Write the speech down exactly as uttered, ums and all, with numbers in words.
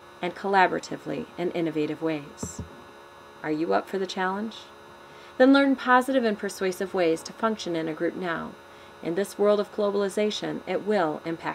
and collaboratively in innovative ways. Are you up for the challenge? Then learn positive and persuasive ways to function in a group now. In this world of globalization, it will impact